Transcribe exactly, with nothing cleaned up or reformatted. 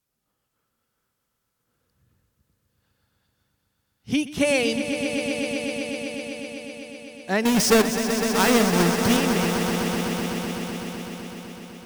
He came and he said, I am redeeming